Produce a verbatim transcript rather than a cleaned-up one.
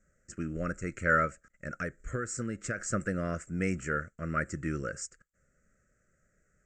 we want to take care of, and I personally check something off major on my to-do list.